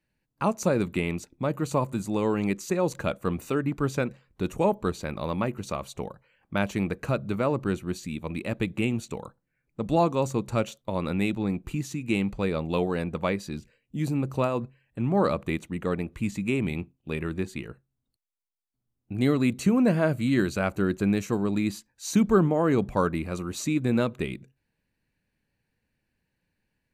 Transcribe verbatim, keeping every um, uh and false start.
Outside of games, Microsoft is lowering its sales cut from thirty percent to twelve percent on the Microsoft Store, matching the cut developers receive on the Epic Games Store. The blog also touched on enabling P C gameplay on lower-end devices using the cloud and more updates regarding P C gaming later this year. Nearly two and a half years after its initial release, Super Mario Party has received an update.